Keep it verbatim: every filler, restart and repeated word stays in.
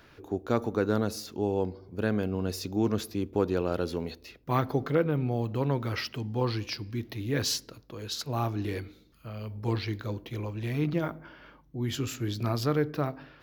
Kako ga danas u ovom vremenu nesigurnosti i podjela razumjeti? Pa ako krenemo od onoga što Božić u biti jest, a to je slavlje Božjega utjelovljenja u Isusu iz Nazareta,